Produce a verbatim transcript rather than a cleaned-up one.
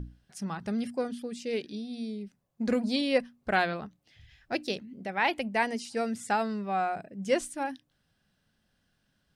с матом ни в коем случае и другие правила. Окей, давай тогда начнем с самого детства.